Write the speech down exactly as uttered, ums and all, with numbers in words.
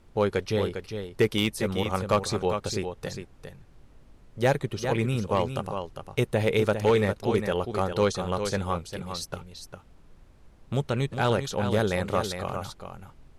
Poika Jake, Poika Jake teki itsemurhan kaksi vuotta sitten. sitten. Järkytys, Järkytys oli niin valtava, valtava että he eivät että voineet he kuvitellakaan toisen lapsen hankkimista. Mutta nyt Alex on jälleen raskaana. raskaana.